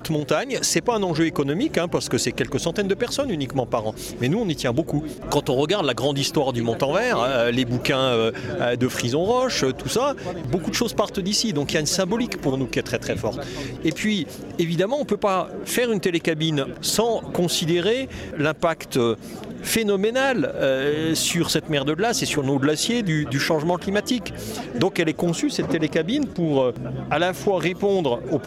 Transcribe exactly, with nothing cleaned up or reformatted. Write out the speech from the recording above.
Montagne, c'est pas un enjeu économique hein, parce que c'est quelques centaines de personnes uniquement par an, mais nous on y tient beaucoup. Quand on regarde la grande histoire du Montanvert, euh, les bouquins euh, de Frison Roche, tout ça, beaucoup de choses partent d'ici, donc il y a une symbolique pour nous qui est très très forte. Et puis évidemment on peut pas faire une télécabine sans considérer l'impact phénoménal euh, sur cette mer de glace et sur nos glaciers du, du changement climatique. Donc elle est conçue cette télécabine pour euh, à la fois répondre aux